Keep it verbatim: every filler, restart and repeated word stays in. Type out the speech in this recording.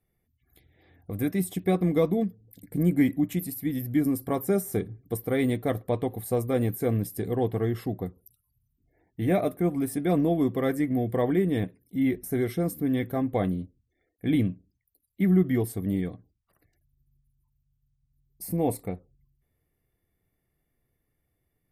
В две тысячи пятом году книгой «Учитесь видеть бизнес-процессы. Построение карт потоков создания ценности» Ротера и Шука я открыл для себя новую парадигму управления и совершенствования компаний – Lean, и влюбился в нее. Сноска.